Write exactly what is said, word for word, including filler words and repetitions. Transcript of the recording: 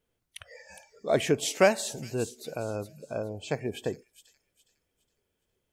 I should stress that uh, uh, Secretary of State